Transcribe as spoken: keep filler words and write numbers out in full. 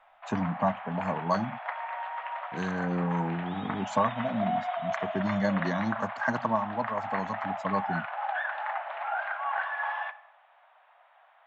السيشن بتاعته كلها اونلاين. آه، وبصراحه لا مست- مستفيدين جامد يعني، وكانت حاجه طبعا مبادره اصلا وزاره الاتصالات يعني.